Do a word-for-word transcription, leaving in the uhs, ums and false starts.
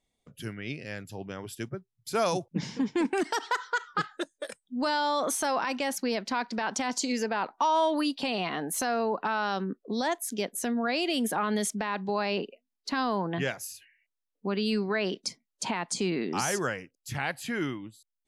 to me and told me I was stupid. So... Well, so I guess we have talked about tattoos about all we can. So um, let's get some ratings on this bad boy. Tone. Yes. What do you rate tattoos? I rate tattoos